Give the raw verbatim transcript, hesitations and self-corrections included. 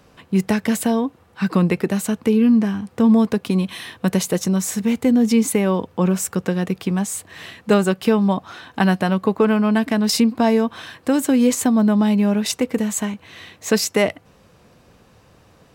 豊かさを運んでくださっているんだと思うときに、私たちのすべての人生を下ろすことができます。どうぞ今日もあなたの心の中の心配をどうぞイエス様の前に下ろしてください。そして